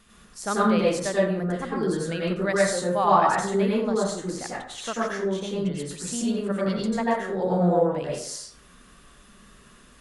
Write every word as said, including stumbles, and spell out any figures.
Someday, studying metabolism may progress so far as to enable us to accept structural changes proceeding from an intellectual or moral base.